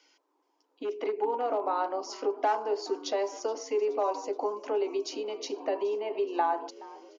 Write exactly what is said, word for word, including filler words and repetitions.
Il tribuno romano, sfruttando il successo, si rivolse contro le vicine cittadine e villaggi.